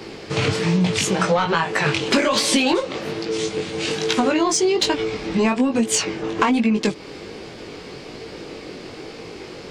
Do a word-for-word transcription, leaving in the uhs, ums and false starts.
Klamárka. Prosím? Hovorila si niečo? Ja vôbec. Ani by mi to